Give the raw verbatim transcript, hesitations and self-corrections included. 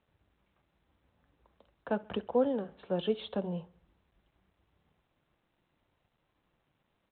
как прикольно сложить штаны